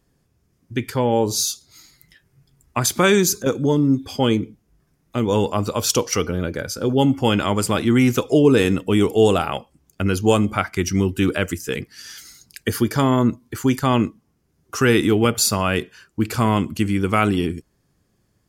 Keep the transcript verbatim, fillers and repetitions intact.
because I suppose at one point, well, I've, I've stopped struggling, I guess. At one point, I was like, you're either all in or you're all out, and there's one package and we'll do everything. If we can't, if we can't create your website, we can't give you the value.